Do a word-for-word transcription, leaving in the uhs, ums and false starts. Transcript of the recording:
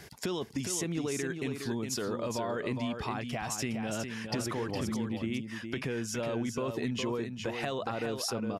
Philip, the, Philip, simulator, the simulator influencer, influencer of our of indie our podcasting, indie podcasting uh, Discord community, community, because uh, uh, we both uh, we enjoyed both enjoyed the hell out of some uh,